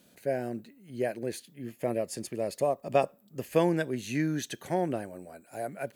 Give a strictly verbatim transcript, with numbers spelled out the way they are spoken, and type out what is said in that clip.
found yet, at least you found out since we last talked, about the phone that was used to call nine one one. I, I